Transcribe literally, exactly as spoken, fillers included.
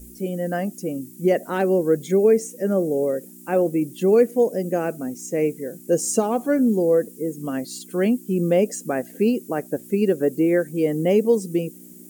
eighteen and nineteen. Yet I will rejoice in the Lord. I will be joyful in God my Savior. The sovereign Lord is my strength. He makes my feet like the feet of a deer. He enables me